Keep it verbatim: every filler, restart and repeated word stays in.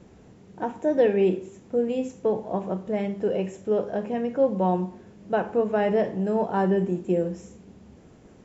after the raids police spoke of a plan to explode a chemical bomb but provided no other details